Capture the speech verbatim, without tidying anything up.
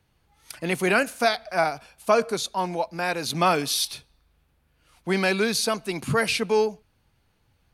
And if we don't fa- uh, focus on what matters most, we may lose something perishable